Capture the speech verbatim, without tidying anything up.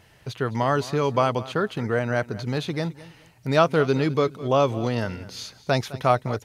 pastor of Mars Hill Bible Church in Grand Rapids, Michigan, and the author of the new book, Love Wins. Thanks for talking with me.